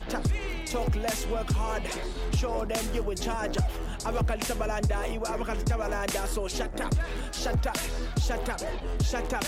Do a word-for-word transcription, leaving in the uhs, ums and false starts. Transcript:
Talk less, work hard. Show them you in charge. Awakalita balanda, iwa awakalita balanda. So shut up, shut up, shut up, shut up.